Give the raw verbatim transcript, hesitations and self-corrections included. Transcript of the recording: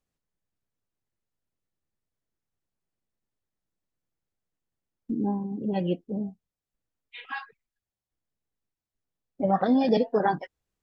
Nah, ya gitu. Ya makanya jadi kurang